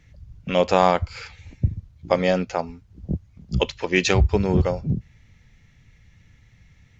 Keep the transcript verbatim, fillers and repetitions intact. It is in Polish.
No tak, pamiętam, odpowiedział ponuro.